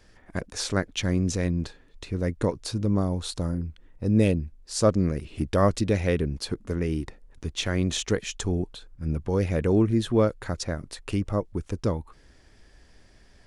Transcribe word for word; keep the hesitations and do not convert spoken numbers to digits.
at the slack chain's end till they got to the milestone, and then, suddenly, he darted ahead and took the lead. The chain stretched taut, and the boy had all his work cut out to keep up with the dog.